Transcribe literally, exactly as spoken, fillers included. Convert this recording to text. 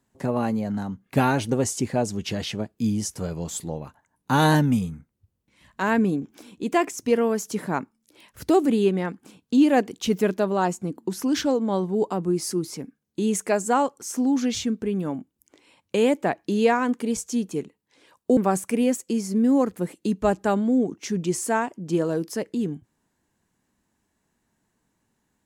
толкование нам каждого стиха, звучащего из Твоего Слова. Аминь. Аминь. Итак, с первого стиха. «В то время Ирод, четвертовластник, услышал молву об Иисусе и сказал служащим при нем: „Это Иоанн Креститель. Он воскрес из мертвых, и потому чудеса делаются им“».